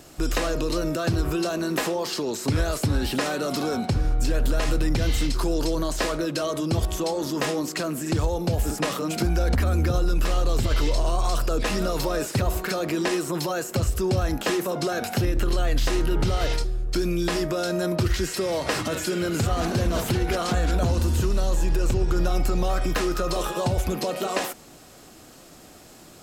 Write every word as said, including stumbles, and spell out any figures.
Betreiberin, deine will einen Vorschuss und er ist nicht leider drin. Sie hat leider den ganzen Corona-Struggle, da du noch zu Hause wohnst, kann sie Homeoffice machen. Ich bin der Kangal im Prada-Sakko, A acht Alpina weiß, Kafka gelesen, weiß, dass du ein Käfer bleibst, trete rein, Schädel bleibt. Bin lieber in einem Gucci-Store als in einem Saarländer Pflegeheim. In Autotune-Asi, der sogenannte Markenköter, wache auf mit Butler auf.